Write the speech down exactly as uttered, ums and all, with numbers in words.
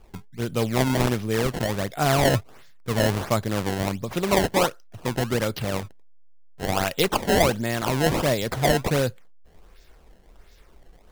the, the one line of lyrics, I was like, oh, the guys are fucking overwhelmed. But for the most part, I think I did okay. Uh, it's hard, man. I will say, it's hard to